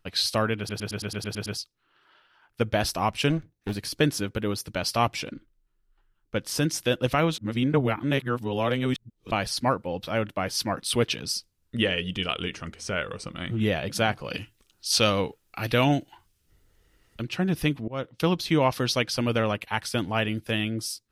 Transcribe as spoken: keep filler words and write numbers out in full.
like started as the best option. It was expensive, but it was the best option. But since then, if I was moving to buy smart bulbs, I would buy smart switches. Yeah, you do like Lutron Cassette or something. Yeah, exactly. So I don't. I'm trying to think what Philips Hue offers, like some of their like accent lighting things.